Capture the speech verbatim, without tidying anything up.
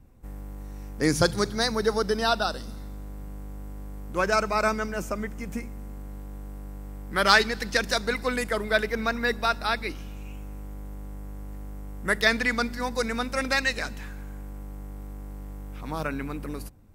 लेकिन सचमुच में मुझे वो दिन याद आ रहे हैं। दो हज़ार बारह में हमने समिट की थी। मैं राजनीतिक चर्चा बिल्कुल नहीं करूंगा, लेकिन मन में एक बात आ गई। मैं केंद्रीय मंत्रियों को निमंत्रण देने गया था। हमारा निमंत्रण